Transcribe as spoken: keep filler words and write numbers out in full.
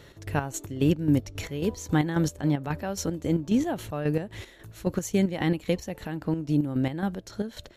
Podcast Leben mit Krebs. Mein Name ist Anja Backhaus und in dieser Folge fokussieren wir eine Krebserkrankung, die nur Männer betrifft